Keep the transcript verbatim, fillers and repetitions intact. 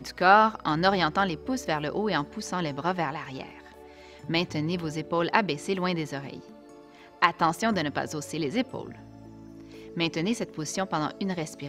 du corps en orientant les pouces vers le haut et en poussant les bras vers l'arrière. Maintenez vos épaules abaissées loin des oreilles. Attention de ne pas hausser les épaules. Maintenez cette position pendant une respiration.